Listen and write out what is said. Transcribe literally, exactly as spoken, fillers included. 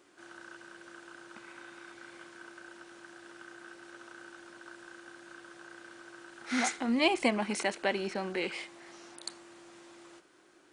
A mniej nem hiszem, Parízon bős.